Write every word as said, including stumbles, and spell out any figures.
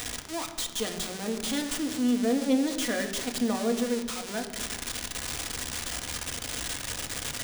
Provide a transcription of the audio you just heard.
What, gentlemen, can't we even in the church acknowledge a republic?